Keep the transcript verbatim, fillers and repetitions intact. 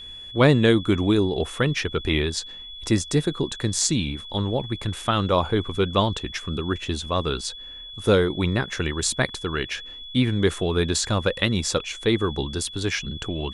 Where no goodwill or friendship appears, it is difficult to conceive on what we can found our hope of advantage from the riches of others, though we naturally respect the rich even before they discover any such favourable disposition towards